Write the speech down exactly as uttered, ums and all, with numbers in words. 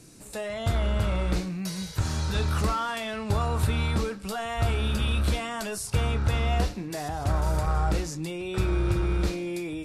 Thing. The crying wolf he would play, he can't escape it now on his knees.